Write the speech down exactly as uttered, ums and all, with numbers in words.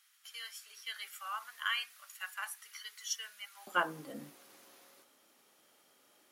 kirchliche Reformen ein und verfasste kritische Memoranden.